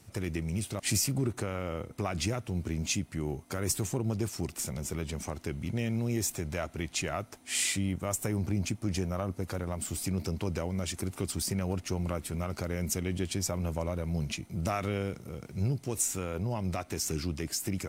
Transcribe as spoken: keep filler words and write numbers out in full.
de ministru și sigur că plagiatul în principiu, care este o formă de furt, să ne înțelegem foarte bine, nu este de apreciat și asta e un principiu general pe care l-am susținut întotdeauna și cred că îl susține orice om rațional care înțelege ce înseamnă valoarea muncii. Dar nu pot să, nu am date să judec strict